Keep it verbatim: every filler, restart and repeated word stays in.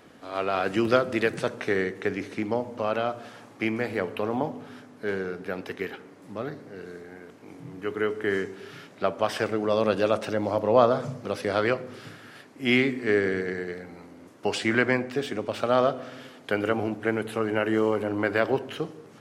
A las ayudas directas que, que dijimos para pymes y autónomos eh, de Antequera, ¿vale? Eh, yo creo que las bases reguladoras ya las tenemos aprobadas, gracias a Dios, y eh, posiblemente, si no pasa nada, tendremos un pleno extraordinario en el mes de agosto